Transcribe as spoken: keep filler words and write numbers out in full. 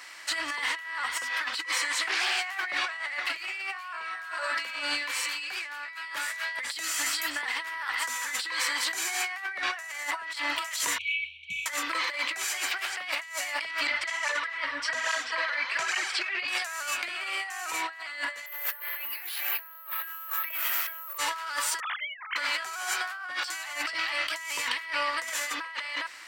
In the house, producers in the everywhere. P R O D U C E R S. Producers in the house, producers in the everywhere. Watching, catching, they move, they drink, they play, say hey. If you dare enter the recording studio, be aware that something you should know. Be so awesome. You're not judged, I can't handle it.